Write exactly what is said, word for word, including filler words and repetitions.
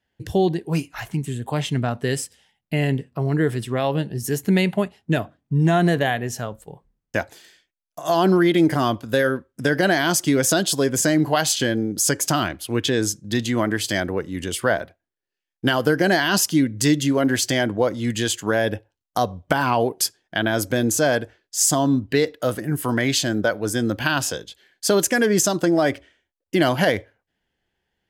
pulled it. Wait, I think there's a question about this. And I wonder if it's relevant. Is this the main point? No, none of that is helpful. Yeah. On reading comp, they're they're going to ask you essentially the same question six times, which is, did you understand what you just read? Now, they're going to ask you, did you understand what you just read about, and as Ben said, some bit of information that was in the passage. So it's going to be something like, you know, hey,